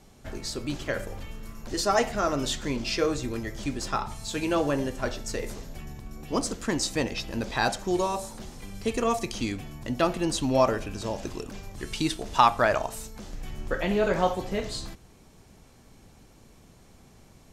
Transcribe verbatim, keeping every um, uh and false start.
So be careful. This icon on the screen shows you when your cube is hot, so you know when to touch it safely. Once the print's finished and the pad's cooled off, take it off the cube and dunk it in some water to dissolve the glue. Your piece will pop right off. For any other helpful tips,